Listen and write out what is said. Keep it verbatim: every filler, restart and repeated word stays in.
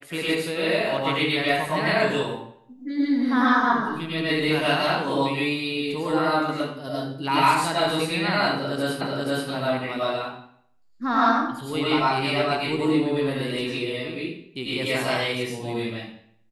Netflix पे OTT platform है जो हाँ उसमें मैंने देखा था तो अभी थोड़ा मतलब लास्ट का जो सीन है ना दस दस पंद्रह मिनट वाला हाँ वही बाकी है बाकी पूरी मूवी मैंने देखी है अभी कि कैसा है इस मूवी में